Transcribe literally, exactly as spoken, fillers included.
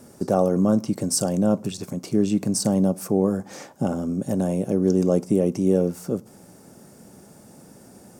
A dollar a month you can sign up. There's different tiers you can sign up for, um, and I, I really like the idea of, of